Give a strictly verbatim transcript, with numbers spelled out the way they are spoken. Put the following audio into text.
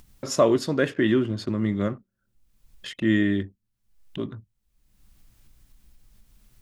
Saúde são dez períodos, né? Se eu não me engano. Acho que. Toda.